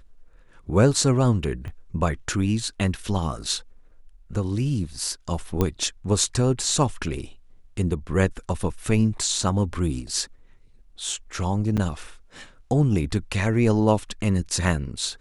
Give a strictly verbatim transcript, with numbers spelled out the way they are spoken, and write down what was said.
well surrounded by trees and flowers, the leaves of which were stirred softly in the breath of a faint summer breeze, strong enough only to carry aloft in its hands